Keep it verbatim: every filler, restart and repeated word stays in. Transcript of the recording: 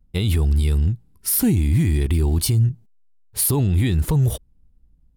年永宁，岁月流金，宋韵风华。